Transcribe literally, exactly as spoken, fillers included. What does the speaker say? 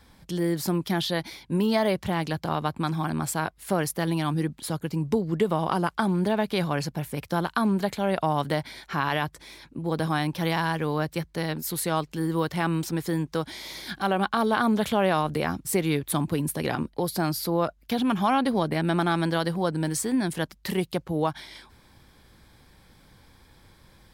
Ett liv som kanske mer är präglat av att man har en massa föreställningar om hur saker och ting borde vara. Och alla andra verkar ju ha det så perfekt och alla andra klarar ju av det här. Att både ha en karriär och ett jättesocialt liv och ett hem som är fint. Och alla, alla andra klarar ju av det, ser det ut som på Instagram. Och sen så kanske man har A D H D, men man använder A D H D-medicinen för att trycka på.